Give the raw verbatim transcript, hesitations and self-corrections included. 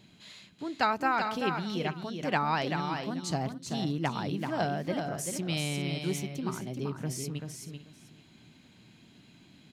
Puntata, puntata che vi che racconterà vi i concerti no, live, live delle prossime, delle prossime due settimane, due settimane dei prossimi, dei prossimi